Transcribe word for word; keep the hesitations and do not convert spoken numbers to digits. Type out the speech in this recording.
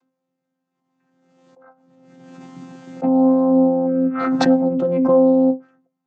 じゃあ本当にこう